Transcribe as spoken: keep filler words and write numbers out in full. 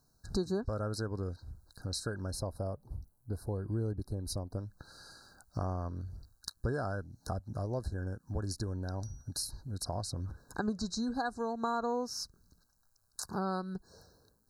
Did you? But I was able to kind of straighten myself out before it really became something. Um, but yeah, I, I I love hearing it. What he's doing now, it's it's awesome. I mean, did you have role models? Um,